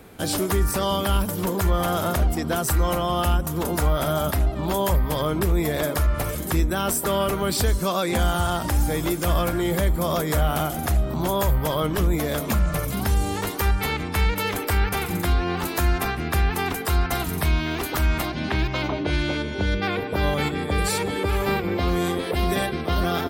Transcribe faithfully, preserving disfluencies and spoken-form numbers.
شو بی‌طاقت بوما تی دست ناراحت بوما مامانویم تی دست دار با شکایت خیلی دار نی حکایت مامانویم